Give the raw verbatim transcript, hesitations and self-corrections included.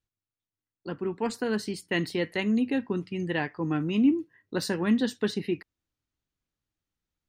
La proposta d'assistència tècnica contindrà, com a mínim, les següents especificacions.